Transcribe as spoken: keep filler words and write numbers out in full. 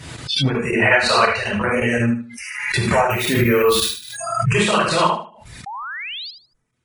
with the enhanced I ten, bring it in to Project Studios just on its own.